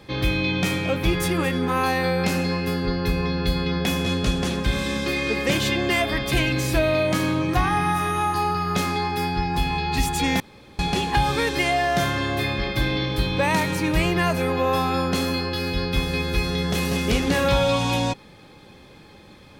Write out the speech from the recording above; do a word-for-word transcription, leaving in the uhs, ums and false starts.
of you to admire, but they should never take so long just to be over there, back to another war. You know